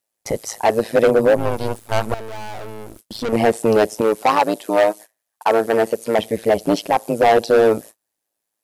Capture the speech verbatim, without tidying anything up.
Also für den gehobenen Dienst braucht man ja hier in Hessen jetzt nur Fachabitur. Aber wenn das jetzt zum Beispiel vielleicht nicht klappen sollte,